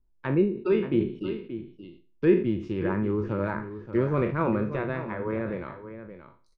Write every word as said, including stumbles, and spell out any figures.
啊，你对比起对比起燃油车啦，比如说你看我们家在海威那边哦，